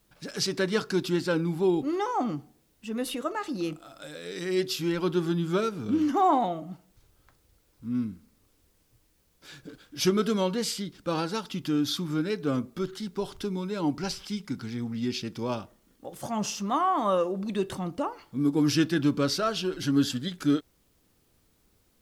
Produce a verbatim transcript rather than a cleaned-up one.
C'est-à-dire que tu es à nouveau... Non, je me suis remariée. Et tu es redevenue veuve? Non. Hmm. Je me demandais si, par hasard, tu te souvenais d'un petit porte-monnaie en plastique que j'ai oublié chez toi. Bon, franchement, euh, au bout de trente ans... Mais comme j'étais de passage, je me suis dit que...